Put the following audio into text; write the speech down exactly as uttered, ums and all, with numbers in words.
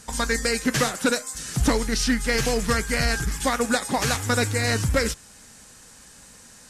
Money making back to the. Told this shoot game over again. Final black clock, lock man again. Base.